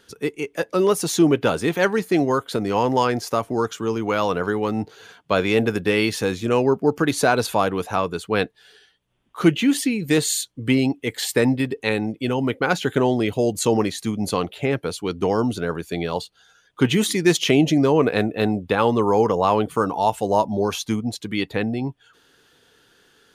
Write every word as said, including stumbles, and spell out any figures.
It, it, and let's assume it does. If everything works and the online stuff works really well and everyone by the end of the day says, you know, we're we're pretty satisfied with how this went, could you see this being extended? And, you know, McMaster can only hold so many students on campus with dorms and everything else. Could you see this changing, though, and, and, and down the road allowing for an awful lot more students to be attending?